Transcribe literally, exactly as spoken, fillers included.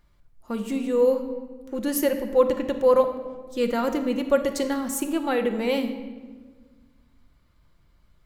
ஐயோ, புது செருப்பு போட்டுக்கிட்டு போறோம், ஏதாவது மிதிப்பட்டுச்சுன்னா அசிங்கமாயிடுமே.